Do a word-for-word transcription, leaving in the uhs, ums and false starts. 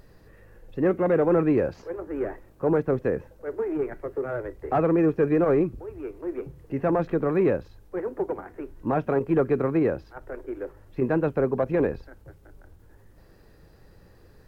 Señor Clavero, buenos días. Buenos días. ¿Cómo está usted? Pues muy bien, afortunadamente. ¿Ha dormido usted bien hoy? Muy bien, muy bien. ¿Quizá más que otros días? Pues un poco más, sí. ¿Más tranquilo que otros días? Más tranquilo. ¿Sin tantas preocupaciones?